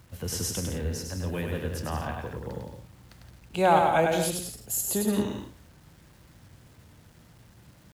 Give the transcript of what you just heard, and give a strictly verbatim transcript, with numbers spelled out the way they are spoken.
that the system is and the way that it's not equitable. Yeah, I just, student